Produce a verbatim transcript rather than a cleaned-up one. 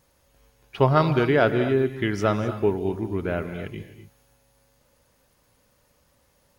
تو هم داری ادای پیرزنای پرغرور رو در میاری.